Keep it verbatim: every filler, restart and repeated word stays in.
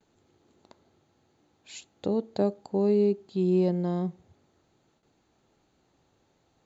что такое гена